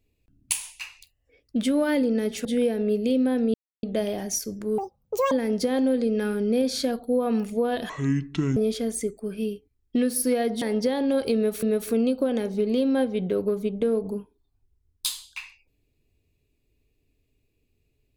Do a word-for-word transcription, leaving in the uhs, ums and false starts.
Jua linachomoza juu ya milima mida ya asubuhi. Jua la njano linaonyesha kuwa mvua haitanyesha siku hii. Nusu ya jua la njano imefunikwa na vilima vidogo vidogo.